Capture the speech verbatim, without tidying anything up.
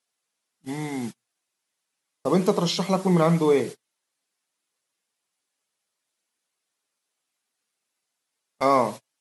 امم طب انت ترشح لك من عنده ايه؟ اه.